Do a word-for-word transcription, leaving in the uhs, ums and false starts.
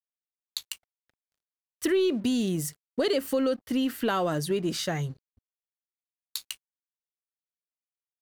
Three bees wey dey follow three flowers wey dey shine.